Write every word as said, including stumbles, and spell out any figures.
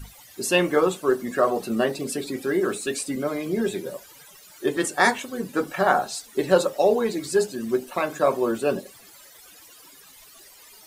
The same goes for if you travel to nineteen sixty-three or sixty million years ago. If it's actually the past, it has always existed with time travelers in it.